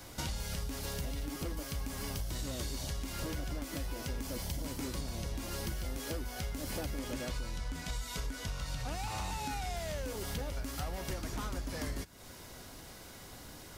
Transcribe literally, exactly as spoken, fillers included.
And he pretty much, yeah, it's pretty much one second, and it's like twenty-three times. Oh, that's something about that one. Oh! I won't be on the commentary.